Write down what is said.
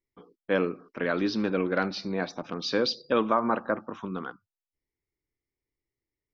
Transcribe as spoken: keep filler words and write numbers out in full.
pel realisme del gran cineasta francès el va marcar profundament.